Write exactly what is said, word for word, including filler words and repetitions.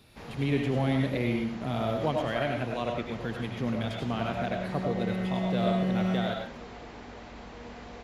me to join a, uh, well, I'm sorry, I haven't had a lot of people encourage me to join a mastermind. I've had a couple that have popped up, and I've got